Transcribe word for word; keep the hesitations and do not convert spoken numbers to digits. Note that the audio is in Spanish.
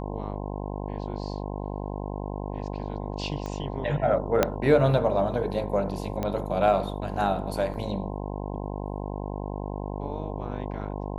Wow, eso es, es que eso es muchísimo. Es una locura. Vivo en un departamento que tiene cuarenta y cinco metros cuadrados. No es nada, o sea, es mínimo. Oh my God.